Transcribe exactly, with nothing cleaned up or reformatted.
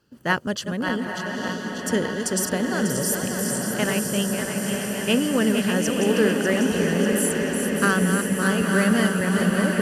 that much money to, to spend on those things. And I think anyone who has older grandparents, um, my grandma and grandma